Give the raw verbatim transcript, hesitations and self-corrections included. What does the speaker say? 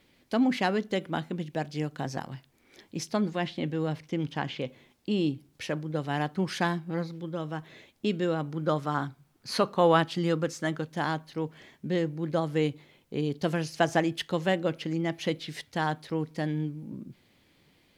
to musiały te gmachy być bardziej okazałe. I stąd właśnie była w tym czasie i przebudowa ratusza, rozbudowa, i była budowa Sokoła, czyli obecnego teatru, były budowy y, Towarzystwa Zaliczkowego, czyli naprzeciw teatru ten